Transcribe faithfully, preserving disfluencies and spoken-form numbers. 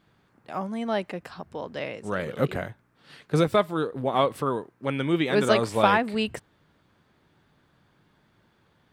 Only like a couple days. Right. Okay. Because I thought for for when the movie ended, it was like I was five like five weeks.